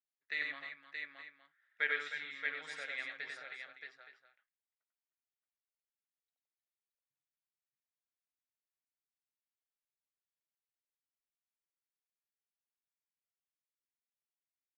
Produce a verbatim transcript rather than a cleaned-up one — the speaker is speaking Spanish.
tema, tema, pero sí me gustaría empezar a empezar.